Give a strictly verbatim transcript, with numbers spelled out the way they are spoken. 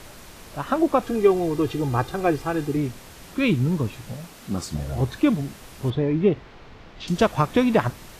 한국 같은 경우도 지금 마찬가지 사례들이 꽤 있는 것이고. 맞습니다. 어떻게 보세요? 이게 진짜 과학적이지 않,